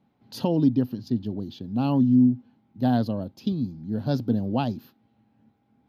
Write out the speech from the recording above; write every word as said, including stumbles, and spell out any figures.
Totally different situation. Now you guys are a team. You're husband and wife.